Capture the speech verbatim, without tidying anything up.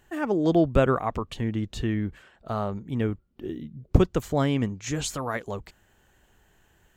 have a little better opportunity to, um, you know, put the flame in just the right location.